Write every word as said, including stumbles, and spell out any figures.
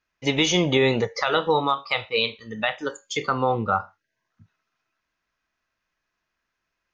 division during the Tullahoma Campaign and the Battle of Chickamauga.